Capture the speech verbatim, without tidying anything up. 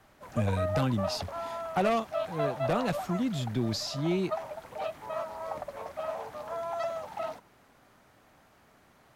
euh, dans l'émission. Alors, euh, dans la foulée du dossier